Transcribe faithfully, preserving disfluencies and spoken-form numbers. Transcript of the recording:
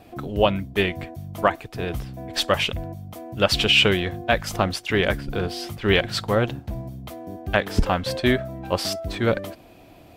one big bracketed expression. Let's just show you. X times three x is three x squared. X times two plus two x